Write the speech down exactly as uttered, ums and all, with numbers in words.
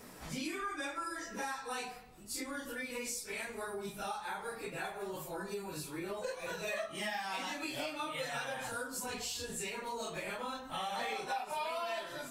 Do you remember that, like, two or three day span where we thought Abracadabra-Lifornia was real? And then, yeah. And then we yep, came up yeah. with other terms like Shazam-Alabama? Uh, hey, that was